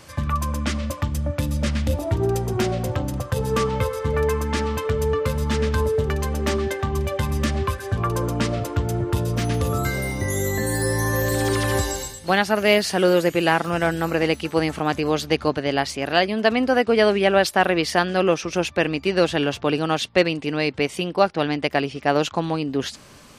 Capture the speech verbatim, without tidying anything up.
Buenas tardes, saludos de Pilar Nuero en nombre del equipo de informativos de COPE de la Sierra. El Ayuntamiento de Collado Villalba está revisando los usos permitidos en los polígonos P veintinueve y P cinco, actualmente calificados como industriales.